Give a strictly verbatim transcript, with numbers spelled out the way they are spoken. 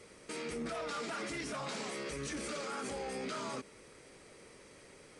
Comme un partisan, tu feras mon nom.